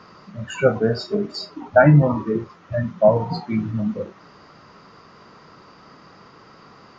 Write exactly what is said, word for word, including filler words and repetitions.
Extra base hits, time on base, and power speed numbers.